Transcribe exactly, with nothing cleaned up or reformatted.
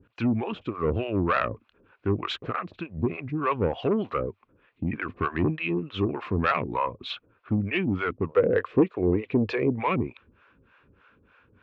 Through most of the whole route, there was constant danger of a holdup, either from Indians or from outlaws, who knew that the bag frequently contained money.